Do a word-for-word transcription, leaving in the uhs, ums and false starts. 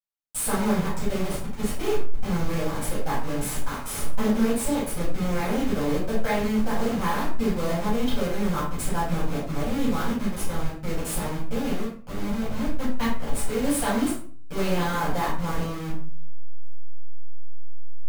someone had to lead us this bit, and I realised that that was us. And it made sense that we were able, the friends that we had, who were having children, and like I said, I've not yet met anyone who was going through the same thing. Let's do the sums. We are that one in